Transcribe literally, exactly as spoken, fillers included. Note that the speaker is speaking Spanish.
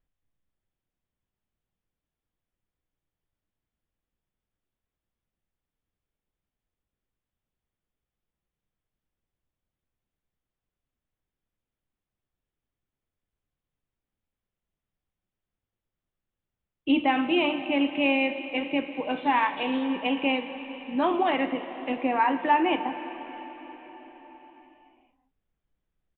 Y también que el que, el que, o sea, el, el que no muere, si- el que va al planeta,